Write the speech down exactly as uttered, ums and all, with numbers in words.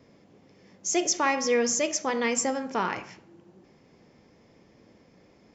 six five zero six one nine seven five